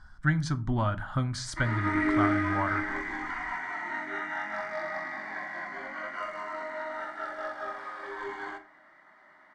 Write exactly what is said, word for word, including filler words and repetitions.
Rings of blood hung suspended in the cloudy water.